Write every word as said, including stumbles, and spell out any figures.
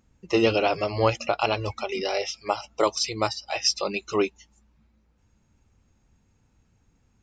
Este diagrama muestra a las localidades más próximas a Stony Creek.